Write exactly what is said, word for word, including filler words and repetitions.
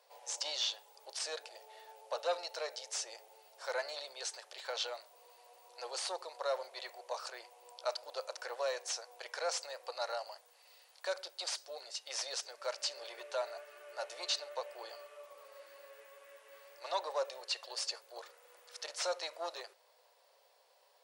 Здесь же, у церкви, по давней традиции, хоронили местных прихожан на высоком правом берегу Пахры, откуда открывается прекрасная панорама. Как тут не вспомнить известную картину Левитана «Над вечным покоем». Много воды утекло с тех пор. В тридцатые годы